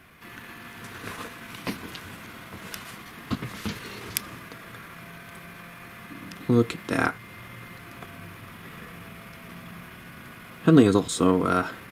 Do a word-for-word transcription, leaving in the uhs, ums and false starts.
Look at that. Henley is also uh,